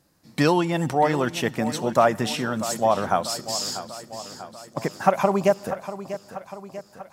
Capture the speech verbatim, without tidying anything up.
Billion broiler chickens will die this year in slaughterhouses. Okay, how, how do we get there? How do we get there? How do we get there?